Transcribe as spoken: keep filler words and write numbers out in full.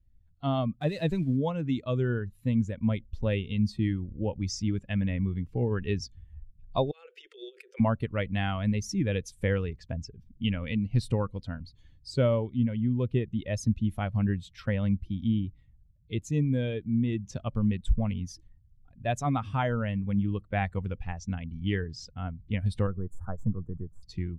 Um, I think I think one of the other things that might play into what we see with M and A moving forward is a lot of people look at the market right now and they see that it's fairly expensive, you know, in historical terms. So, you know, you look at the S and P five hundred's trailing P E, it's in the mid to upper mid twenties. That's on the higher end when you look back over the past ninety years. Um, you know, historically, it's high single digits to